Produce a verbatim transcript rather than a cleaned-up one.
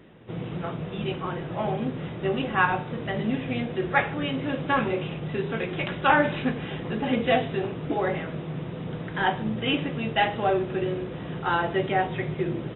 he's not eating on his own, then we have to send the nutrients directly into his stomach to sort of kickstart the digestion for him. Uh, so basically, that's why we put in uh, the gastric tube.